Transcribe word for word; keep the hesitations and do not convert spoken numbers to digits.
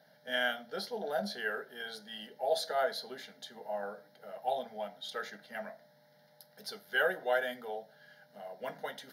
And this little lens here is the all-sky solution to our uh, all-in-one Starshoot camera. It's a very wide-angle uh, one point two